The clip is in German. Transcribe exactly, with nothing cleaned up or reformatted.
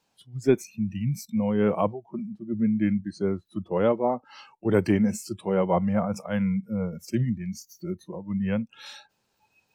zusätzlichen Dienst neue Abokunden zu gewinnen, denen bisher zu teuer war oder denen es zu teuer war, mehr als einen äh, Streamingdienst äh, zu abonnieren.